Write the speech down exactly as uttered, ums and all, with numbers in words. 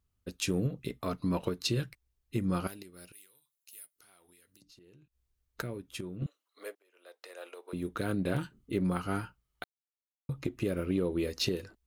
Acung i ot moko cik i makali aryo ki apawi abicel ka ocung me bedo latelo lobo Uganda i mwaka ki pyera aryo wi acel.